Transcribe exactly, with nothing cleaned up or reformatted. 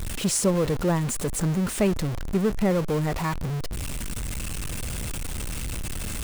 He saw at a glance that something fatal, irreparable had happened.